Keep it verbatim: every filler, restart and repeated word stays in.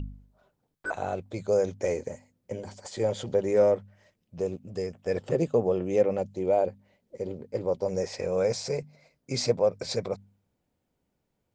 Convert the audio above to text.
al Pico del Teide. En la estación superior del, del teleférico volvieron a activar el, el botón de S O S y se, se